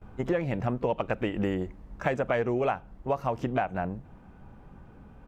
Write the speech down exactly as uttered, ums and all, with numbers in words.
อีกก็ยังเห็นทำตัวปกติดีใครจะไปรู้ล่ะว่าเขาคิดแบบนั้น